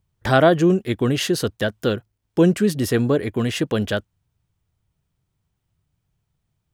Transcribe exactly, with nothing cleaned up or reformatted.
अठरा जून एकुणीसशें सत्त्यात्तर, पंचवीस डिसेंबर एकुणीसशें पंच्यात्तर